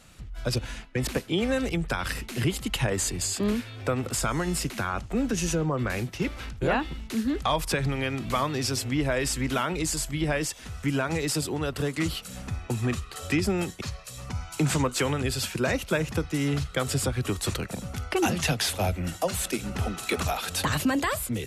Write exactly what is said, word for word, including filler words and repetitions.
Also, wenn es bei Ihnen im Dach richtig heiß ist, mhm. dann sammeln Sie Daten, das ist einmal mein Tipp. Ja. ja? Mhm. Aufzeichnungen, wann ist es wie heiß, wie lang ist es wie heiß, wie lange ist es unerträglich. Und mit diesen Informationen ist es vielleicht leichter, die ganze Sache durchzudrücken. Genau. Alltagsfragen auf den Punkt gebracht. Darf man das? Mit